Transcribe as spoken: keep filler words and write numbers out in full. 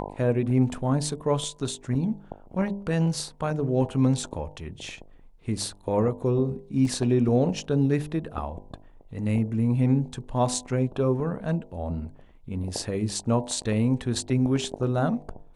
carried him twice across the stream, where it bends by the waterman's cottage, his coracle easily launched and lifted out, enabling him to pass straight over and on, in his haste not staying to extinguish the lamp,